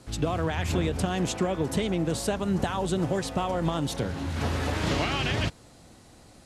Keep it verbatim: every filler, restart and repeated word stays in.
His daughter Ashley at times struggled taming the seven thousand horsepower monster. Wow.